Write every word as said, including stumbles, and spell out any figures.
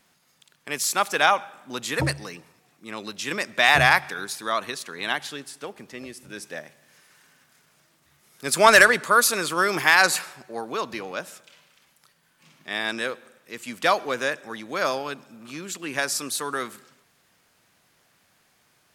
And it snuffed it out legitimately, you know, legitimate bad actors throughout history. And actually, it still continues to this day. It's one that every person in this room has or will deal with. And it, if you've dealt with it, or you will, it usually has some sort of